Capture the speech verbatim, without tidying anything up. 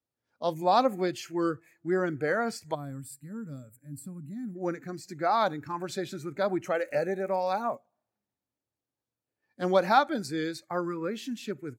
a lot of which we're, we're embarrassed by or scared of. And so again, when it comes to God and conversations with God, we try to edit it all out. And what happens is our relationship with